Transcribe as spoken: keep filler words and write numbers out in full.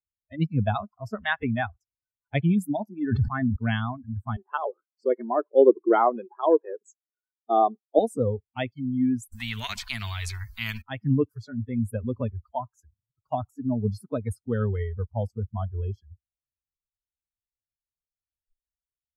anything about, I'll start mapping it out. I can use the multimeter to find the ground and to find power. So I can mark all the ground and power pits. Um, also, I can use the logic analyzer, and I can look for certain things that look like a clock signal. A clock signal will just look like a square wave or pulse width modulation.